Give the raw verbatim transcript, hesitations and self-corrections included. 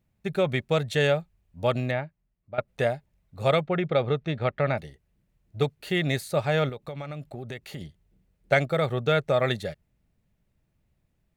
ପ୍ରାକୃତିକ ବିପର୍ଯ୍ୟୟ, ବନ୍ୟା, ବାତ୍ୟା, ଘରପୋଡ଼ି ପ୍ରଭୃତି ଘଟଣାରେ ଦୁଃଖୀ ନିଃସହାୟ ଲୋକମାନଙ୍କୁ ଦେଖି ତାଙ୍କର ହୃଦୟ ତରଳିଯାଏ ।